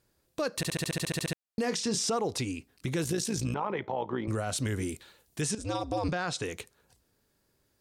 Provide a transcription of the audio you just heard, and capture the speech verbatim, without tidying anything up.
But next is subtlety, because this is not a Paul Greengrass movie. This is not bombastic.